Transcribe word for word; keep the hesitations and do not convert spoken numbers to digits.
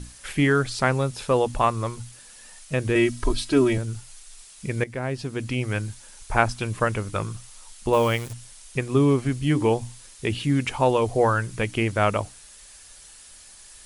Fear, silence fell upon them, and a postilion, in the guise of a demon, passed in front of them, blowing, in lieu of a bugle, a huge hollow horn that gave out a